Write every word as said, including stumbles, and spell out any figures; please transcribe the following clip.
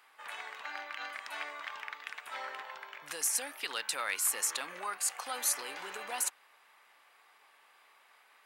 The circulatory system works closely with the rest